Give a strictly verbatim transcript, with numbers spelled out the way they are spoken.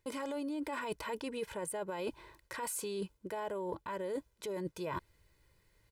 मेघालयनि गाहाय थागिबिफ्रा जाबाय खासी, गार' आरो जयन्तिया।